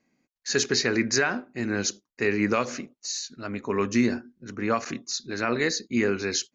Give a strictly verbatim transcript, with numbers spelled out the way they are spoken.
S'especialitzà en els pteridòfits, la micologia, els briòfits, les algues i els espongiodonts.